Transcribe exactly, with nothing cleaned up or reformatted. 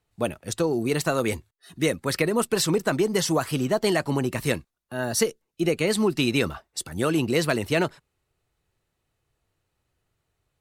Bueno, esto hubiera estado bien. Bien, pues queremos presumir también de su agilidad en la comunicación. Ah, sí, y de que es multiidioma. Español, inglés, valenciano...